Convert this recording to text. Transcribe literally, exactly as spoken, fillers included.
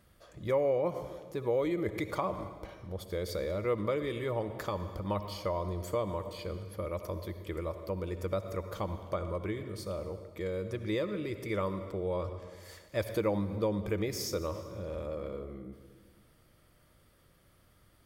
Ja, det var ju mycket kamp, måste jag säga. Rönnberg ville ju ha en kampmatch, sa han inför matchen, för att han tycker väl att de är lite bättre att kampa än vad Brynäs är. Och eh, det blev väl lite grann på efter de, de premisserna. Eh,